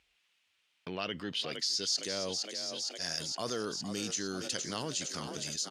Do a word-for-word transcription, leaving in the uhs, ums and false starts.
A lot of groups like Cisco and other major technology companies